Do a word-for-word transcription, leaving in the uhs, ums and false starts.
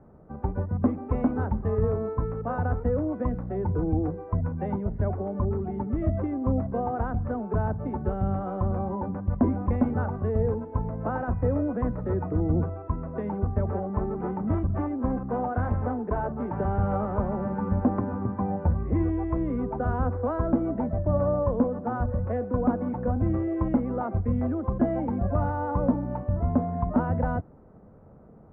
E quem nasceu para ser um vencedor tem o céu como limite, no coração gratidão. E quem nasceu para ser um vencedor tem o céu como limite, no coração gratidão. Rita, sua linda esposa, Eduardo e Camila, filhos sem igual.